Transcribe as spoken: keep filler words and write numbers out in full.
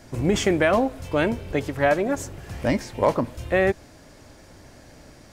Mission Bell, Glenn, thank you for having us. Thanks, welcome. And